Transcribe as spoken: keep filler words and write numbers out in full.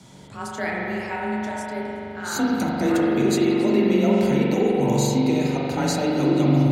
Pastor, and we haven't adjusted. 辛格繼續表示，我哋未有睇到俄羅斯嘅核態勢有任何